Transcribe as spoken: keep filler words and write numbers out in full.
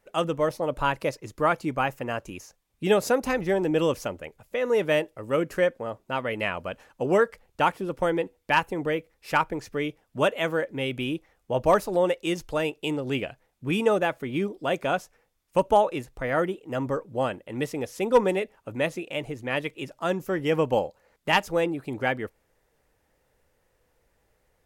of the Barcelona podcast is brought to you by Fanatiz. You know, sometimes you're in the middle of something, a family event, a road trip, well, not right now, but a work, doctor's appointment, bathroom break, shopping spree, whatever it may be, while Barcelona is playing in the Liga. We know that for you, like us, football is priority number one, and missing a single minute of Messi and his magic is unforgivable. That's when you can grab your